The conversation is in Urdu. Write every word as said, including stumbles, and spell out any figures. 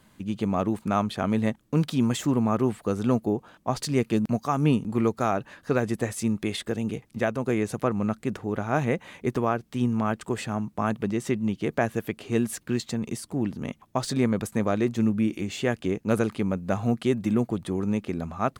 کے معروف نام شامل ہیں. ان کی مشہور و معروف غزلوں کو آسٹریلیا کے مقامی گلوکار خراج تحسین پیش کریں گے. یادوں کا یہ سفر منعقد ہو رہا ہے اتوار تین مارچ کو شام پانچ بجے سڈنی کے پیسیفک ہلز کرسچن اسکول میں. آسٹریلیا میں بسنے والے جنوبی ایشیا کے غزل کے مداحوں کے دلوں کو جوڑنے کے لمحات